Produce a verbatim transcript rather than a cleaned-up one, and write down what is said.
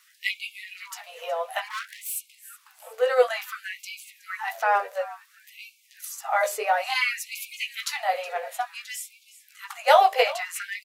I needed to be healed. And literally from that day forward, I found that R C I A was before the internet even, and some you just have the yellow pages, and I